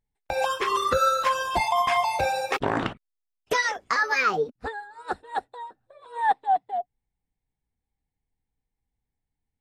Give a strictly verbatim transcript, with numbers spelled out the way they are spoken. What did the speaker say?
Go away!